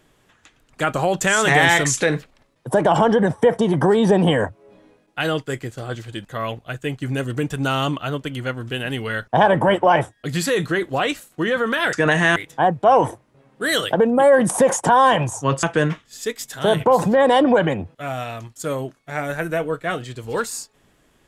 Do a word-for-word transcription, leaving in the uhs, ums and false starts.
Got the whole town against him. It's like one hundred fifty degrees in here. I don't think it's one hundred fifty, Carl. I think you've never been to Nam. I don't think you've ever been anywhere. I had a great life. Did you say a great wife? Were you ever married? It's gonna happen. I had both. Really? I've been married six times. What's happened? Six times? To both men and women. Um, so uh, how did that work out? Did you divorce?